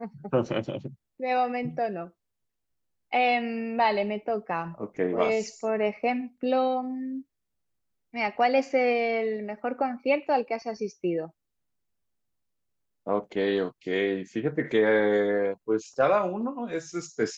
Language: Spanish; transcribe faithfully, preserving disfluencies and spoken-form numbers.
De momento no. Em, vale, me toca. Ok, Pues, vas. por ejemplo, mm, mira, ¿cuál es el mejor concierto al que has asistido? Ok, ok. Fíjate que pues cada uno es especial.